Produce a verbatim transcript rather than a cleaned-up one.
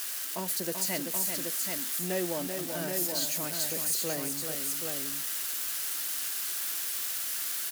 After the tenth, after the tenth, no one no on one, earth no one tries to explain. To explain.